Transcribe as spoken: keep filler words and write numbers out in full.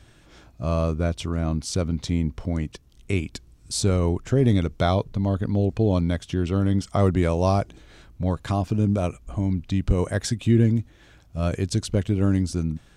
Uh, that's around seventeen point eight. So trading at about the market multiple on next year's earnings, I would be a lot more confident about Home Depot executing uh, its expected earnings than